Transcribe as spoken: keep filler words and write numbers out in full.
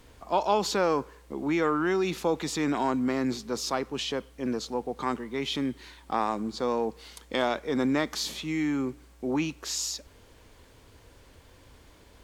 Also, we are really focusing on men's discipleship in this local congregation. Um, so uh, in the next few weeks,